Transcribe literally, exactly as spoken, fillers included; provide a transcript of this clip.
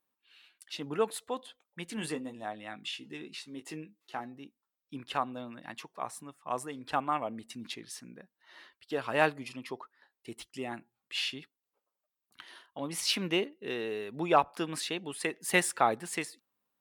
Şimdi Blogspot metin üzerinden ilerleyen bir şeydi. İşte metin kendi imkanlarını, yani çok aslında fazla imkanlar var metin içerisinde. Bir kere hayal gücünü çok tetikleyen bir şey. Ama biz şimdi e, bu yaptığımız şey, bu ses kaydı, ses